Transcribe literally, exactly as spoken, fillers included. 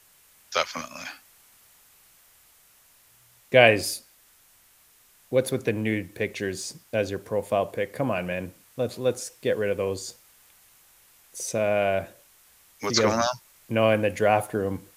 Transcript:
Definitely. Guys, what's with the nude pictures as your profile pic? Come on, man. Let's let's get rid of those. It's uh What's guys, going on? No, in the draft room.